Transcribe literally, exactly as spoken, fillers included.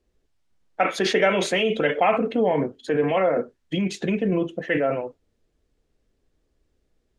Cara, pra você chegar no centro é quatro quilômetros. Você demora vinte, trinta minutos pra chegar no.